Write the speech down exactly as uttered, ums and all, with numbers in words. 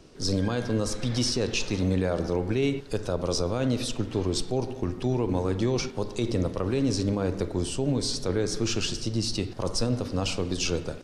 Занимает у нас пятьдесят четыре миллиарда рублей. Это образование, физкультура и спорт, культура, молодежь. Вот эти направления занимают такую сумму и составляют свыше шестидесяти процентов нашего бюджета.